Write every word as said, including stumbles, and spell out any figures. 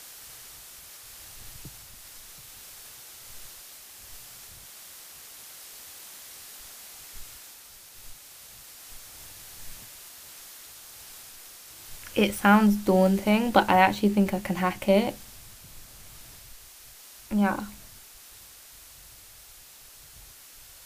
It sounds daunting, but I actually think I can hack it. Yeah.